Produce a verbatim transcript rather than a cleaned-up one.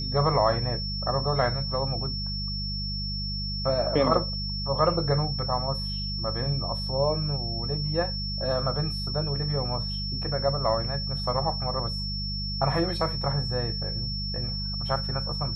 جبل العوينات، عارف جبل العوينات اللي هو موجود في فين ده؟ غرب في غرب الجنوب بتاع مصر، ما بين أسوان وليبيا، آه، ما بين السودان وليبيا ومصر، في كده جبل العوينات، نفسي أروحه في مرة، بس أنا حقيقي مش عارف يتراح إزاي، فاهمني؟ يعني مش عارف في ناس أصلا